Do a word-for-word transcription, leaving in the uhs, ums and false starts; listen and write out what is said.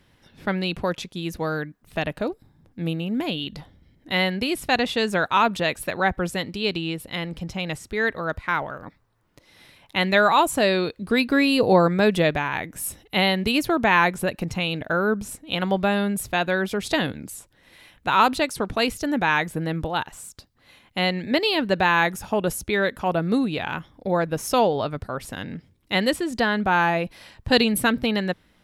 from the Portuguese word fetico, meaning maid. And these fetishes are objects that represent deities and contain a spirit or a power. And there are also grigri or mojo bags. And these were bags that contained herbs, animal bones, feathers, or stones. The objects were placed in the bags and then blessed. And many of the bags hold a spirit called a muya, or the soul of a person. And this is done by putting something in the